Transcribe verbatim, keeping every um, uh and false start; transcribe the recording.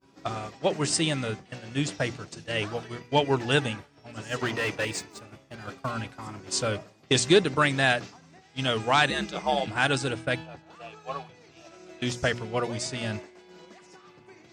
uh, what we're seeing in the in the newspaper today, what we're what we're living on an everyday basis in, in our current economy. So it's good to bring that, you know, right into home. How does it affect us today? What are we seeing in the newspaper? What are we seeing